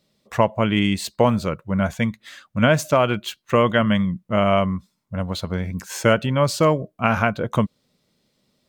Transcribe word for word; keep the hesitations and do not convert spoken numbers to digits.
properly sponsored. When I think, when I started programming, um, when I was, I think, thirteen or so, I had a computer